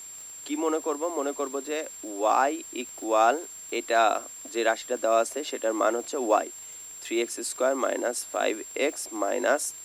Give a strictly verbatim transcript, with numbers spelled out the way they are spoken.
কি মনে করব মনে করব যে y ইকুয়াল এটা যে রাশিটা দেওয়া আছে সেটার মান হচ্ছে y three x square minus five x minus